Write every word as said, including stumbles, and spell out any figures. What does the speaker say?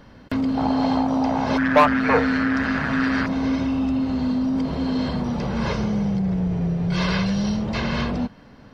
Box two.